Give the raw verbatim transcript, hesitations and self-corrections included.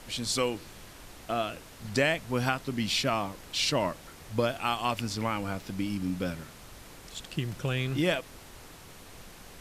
So uh, Dak will have to be sharp, sharp, but our offensive line will have to be even better. Just to keep them clean? Yep.